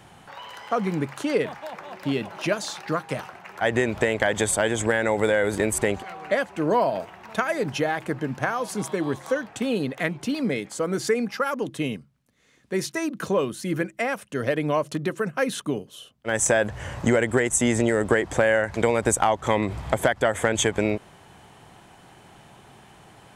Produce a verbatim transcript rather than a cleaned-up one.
Hugging the kid he had just struck out. I didn't think, I just, I just ran over there. It was instinct. After all, Ty and Jack had been pals since they were thirteen and teammates on the same travel team. They stayed close even after heading off to different high schools. And I said, you had a great season, you were a great player, and don't let this outcome affect our friendship. And